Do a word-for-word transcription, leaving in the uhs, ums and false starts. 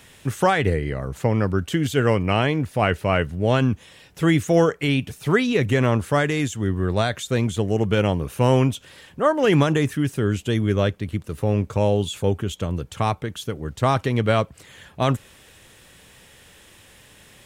Friday, our phone number two oh nine, five five one, three four eight three. Again, on Fridays, we relax things a little bit on the phones. Normally, Monday through Thursday, we like to keep the phone calls focused on the topics that we're talking about. On